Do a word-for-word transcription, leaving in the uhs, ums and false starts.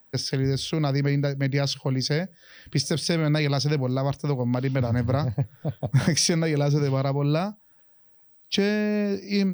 τις σελίδες σου να δει με τι ασχολείσαι. Πίστεψε με να γελάσετε πολλά, βάρτε το κομμάτι με τα νεύρα. Να γελάσετε πάρα πολλά. Και